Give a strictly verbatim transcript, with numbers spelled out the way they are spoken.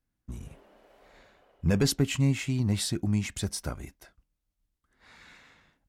Nebezpečnější, než si umíš představit.